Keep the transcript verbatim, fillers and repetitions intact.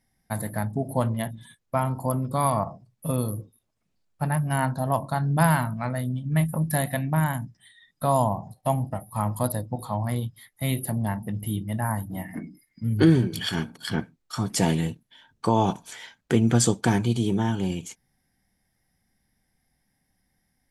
การจัดการผู้คนเนี้ยบางคนก็เออพนักงานทะเลาะกันบ้างอะไรนี้ไม่เข้าใจกันบ้างก็ต้องปรับความเข้าใจพวกเขาให้ให้ทำงานเป็นทีมไม่ได้เนี่ยอืมอืมครับครับเข้าใจเลยก็เป็นประสบการณ์ที่ดีมากเลย